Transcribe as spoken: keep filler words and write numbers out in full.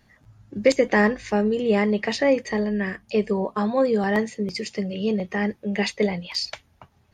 Bestetan, familia, nekazaritza lana edo amodioa lantzen dituzte gehienetan, gaztelaniaz.